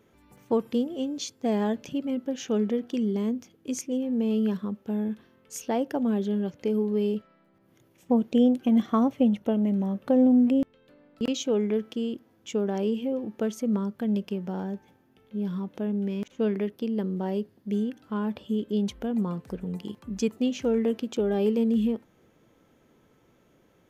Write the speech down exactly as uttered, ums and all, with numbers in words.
Fourteen inch तैयार थी मेरे पर शोल्डर की लेंथ, इसलिए मैं यहाँ पर सिलाई का मार्जिन रखते हुए फोर्टीन एंड हाफ इंच पर मैं मार्क कर लूँगी। ये शोल्डर की चौड़ाई है। ऊपर से मार्क करने के बाद यहाँ पर मैं शोल्डर की लंबाई भी आठ ही इंच पर मार्क करूँगी। जितनी शोल्डर की चौड़ाई लेनी है